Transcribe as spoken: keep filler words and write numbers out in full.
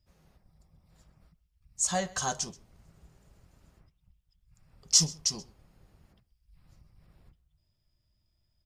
살가죽, 죽죽.